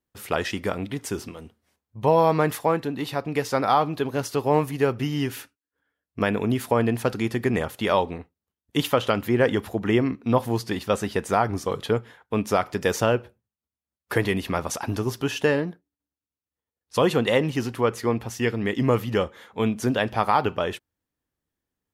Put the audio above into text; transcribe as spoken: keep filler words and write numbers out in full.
fleischige Anglizismen. Boah, mein Freund und ich hatten gestern Abend im Restaurant wieder Beef. Meine Uni-Freundin verdrehte genervt die Augen. Ich verstand weder ihr Problem, noch wusste ich, was ich jetzt sagen sollte, und sagte deshalb, könnt ihr nicht mal was anderes bestellen? Solche und ähnliche Situationen passieren mir immer wieder und sind ein Paradebeispiel